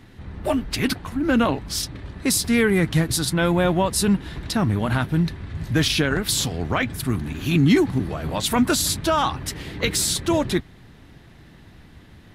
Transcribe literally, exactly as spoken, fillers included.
Wanted criminals. Hysteria gets us nowhere, Watson. Tell me what happened. The sheriff saw right through me. He knew who I was from the start. Extorted